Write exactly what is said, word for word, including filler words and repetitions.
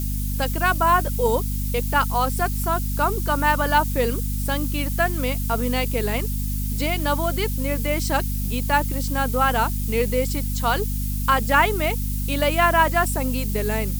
तकरा बाद ओ एकटा औसतसँ कम कमायवला फिल्म सङ्कीर्तनमे अभिनय कयलनि जे नवोदित निर्देशक गीता कृष्णा द्वारा निर्देशित छल आ जाहिमे इलैयाराजा सङ्गीत देलनि।